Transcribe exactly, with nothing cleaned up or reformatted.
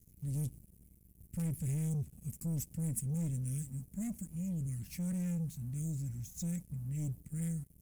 We just pray for him. Of course, pray for me tonight, but pray for all of our shut-ins and those that are sick and need prayer.